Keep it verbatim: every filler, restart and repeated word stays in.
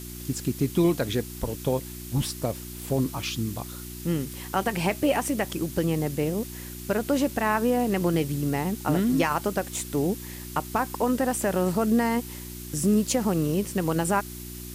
Vždycky titul, takže proto Gustav von Aschenbach. Hmm. Ale tak happy asi taky úplně nebyl, protože právě, nebo nevíme, ale hmm. já to tak čtu, a pak on teda se rozhodne z ničeho nic, nebo na základě